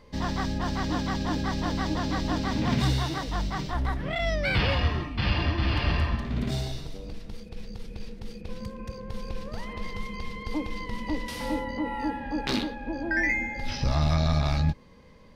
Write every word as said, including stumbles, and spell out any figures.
Sun.